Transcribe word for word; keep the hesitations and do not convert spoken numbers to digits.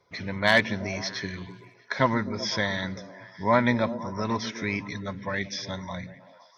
You can imagine these two, covered with sand, running up the little street in the bright sunlight.